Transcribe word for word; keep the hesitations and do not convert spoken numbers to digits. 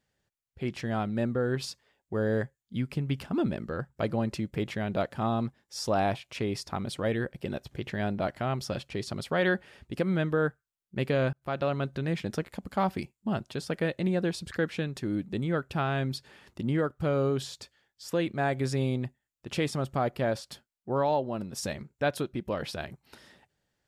Patreon members, where you can become a member by going to patreon.com slash Chase Thomas Writer. Again, that's patreon.com slash Chase Thomas Writer. Become a member, make a five dollars a month donation. It's like a cup of coffee a month, just like a, any other subscription to the New York Times, the New York Post, Slate Magazine, the Chase Thomas Podcast. We're all one and the same. That's what people are saying.